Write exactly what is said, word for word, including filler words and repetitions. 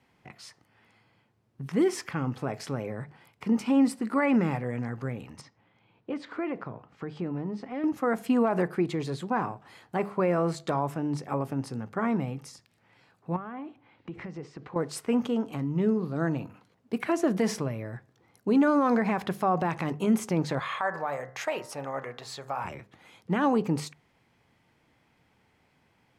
This complex layer contains the gray matter in our brains. It's critical for humans and for a few other creatures as well, like whales, dolphins, elephants, and the primates. Why? Because it supports thinking and new learning. Because of this layer, we no longer have to fall back on instincts or hardwired traits in order to survive. Now we can